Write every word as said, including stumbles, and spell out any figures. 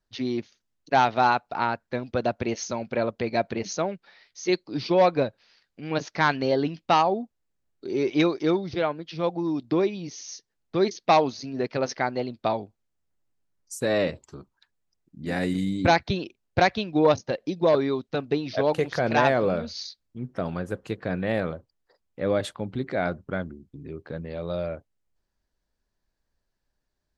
de travar a tampa da pressão para ela pegar pressão, você joga umas canelas em pau. Eu, eu geralmente jogo dois, dois pauzinhos daquelas canelas em pau. Certo. E aí. Pra quem, pra quem gosta, igual eu, também É jogo porque uns canela. cravinhos. Então, mas é porque canela eu acho complicado pra mim, entendeu? Canela.